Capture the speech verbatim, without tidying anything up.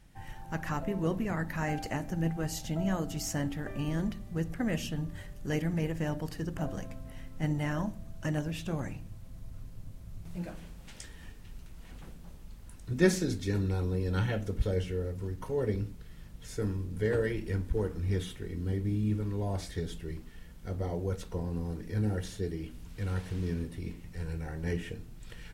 A copy will be archived at the Midwest Genealogy Center and, with permission, later made available to the public. And now, another story. And go. This is Jim Nunley, and I have the pleasure of recording some very important history, maybe even lost history, about what's going on in our city, in our community, and in our nation.